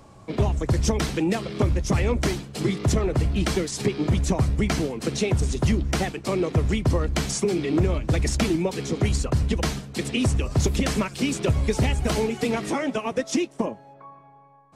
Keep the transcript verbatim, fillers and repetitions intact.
Off like the trunk of an elephant, the triumphant return of the ether, spitting retard, reborn. But chances of you having another rebirth, slim to none, like a skinny Mother Teresa. Give a f it's Easter, so kiss my keister, cause that's the only thing I turned the other cheek for.